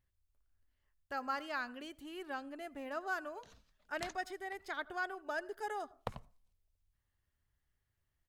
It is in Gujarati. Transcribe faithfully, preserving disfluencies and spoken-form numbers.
તમારી આંગળીથી રંગને ભેળવવાનું અને પછી તેને ચાટવાનું બંધ કરો.